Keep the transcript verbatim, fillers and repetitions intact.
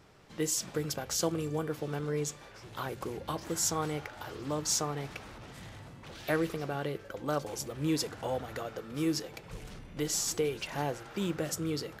This brings back so many wonderful memories. I grew up with Sonic. I love Sonic. Everything about it, the levels, the music. Oh my god, the music. This stage has the best music.